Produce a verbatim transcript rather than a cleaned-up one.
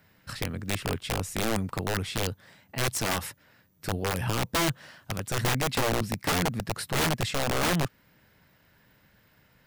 שהם הקדישו לו את שיר הסיום, הם קראו לשיר Hats Off to Roy Harper, אבל צריך להגיד שהמוזיקלית וטקסטואלית השיר לא